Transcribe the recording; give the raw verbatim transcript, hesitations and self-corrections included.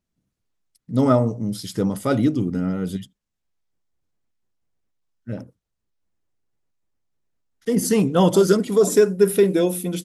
Não é um, um sistema falido, né? A gente, é. Sim, sim. Não, estou dizendo que você defendeu o fim dos